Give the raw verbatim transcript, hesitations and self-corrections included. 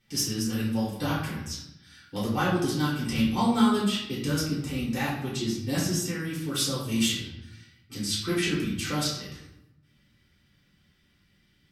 that involve doctrines. While the Bible does not contain all knowledge, it does contain that which is necessary for salvation. Can Scripture be trusted?